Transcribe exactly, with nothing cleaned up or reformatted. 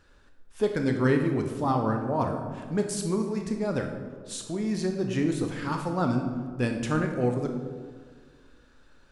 Thicken the gravy with flour and water. Mix smoothly together. Squeeze in the juice of half a lemon, then turn it over the